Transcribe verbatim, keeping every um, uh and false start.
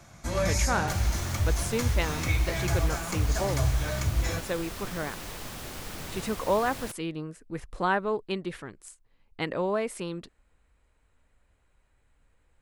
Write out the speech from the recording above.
Her tried, but soon found that she could not see the ball, so we put her out. She took all our proceedings with pliable indifference, and always seemed